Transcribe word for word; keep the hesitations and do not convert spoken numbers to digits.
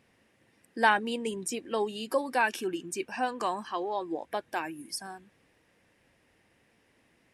南面連接路以高架橋連接香港口岸和北大嶼山